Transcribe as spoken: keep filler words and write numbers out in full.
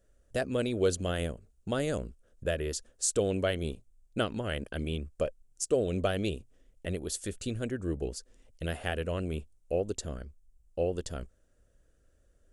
That money was my own. My own. That is, stolen by me. Not mine, I mean, but stolen by me. And it was fifteen hundred rubles, and I had it on me all the time. All the time.